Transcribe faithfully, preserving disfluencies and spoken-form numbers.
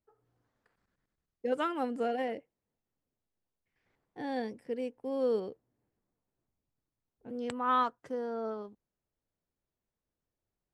여장 남자래. 응, 그리고, 아니, 막, 그,